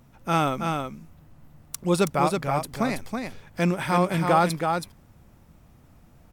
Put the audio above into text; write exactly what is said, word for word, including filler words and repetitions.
um, um, was about, was about God's, God's plan. plan, and how and, and how, God's and God's